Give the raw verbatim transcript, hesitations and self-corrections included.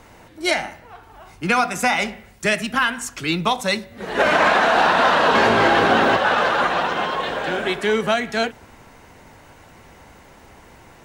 Yeah. You know what they say? Dirty pants, clean body. Dirty duvet, dirty...